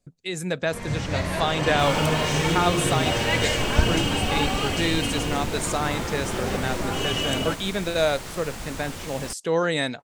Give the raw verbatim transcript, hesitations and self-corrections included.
is in the best position to find out how scientific truth is being produced, is not the scientist or the mathematician or even the sort of conventional historian.